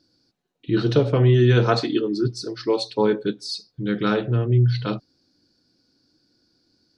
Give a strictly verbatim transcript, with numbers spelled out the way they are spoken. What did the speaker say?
Die Ritterfamilie hatte ihren Sitz im Schloss Teupitz in der gleichnamigen Stadt.